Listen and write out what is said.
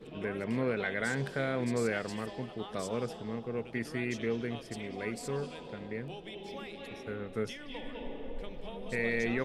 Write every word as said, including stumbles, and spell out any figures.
de la, uno de la granja, uno de armar computadoras, que no me acuerdo, P C Building Simulator también. Entonces, eh, yo